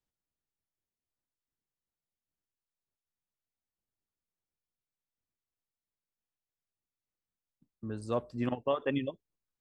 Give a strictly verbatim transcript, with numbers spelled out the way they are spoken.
بالظبط، دي نقطة. تاني نقطة،